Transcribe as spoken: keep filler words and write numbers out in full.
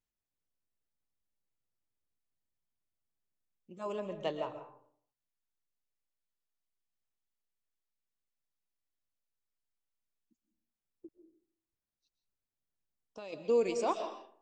دولة متدلعة. طيب دوري صح؟